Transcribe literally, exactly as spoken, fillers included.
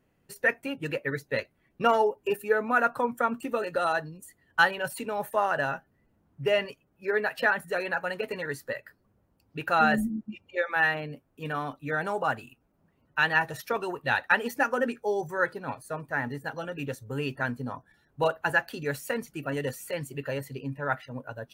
respected, you get the respect. Now, if your mother come from Tivoli Gardens and you know see no father, then you're not chances are you're not going to get any respect, because mm-hmm. in your mind, you know, you're a nobody. And I have to struggle with that. And it's not going to be overt, you know, sometimes it's not going to be just blatant, you know. But as a kid, you're sensitive, and you're just sensitive because you see the interaction with other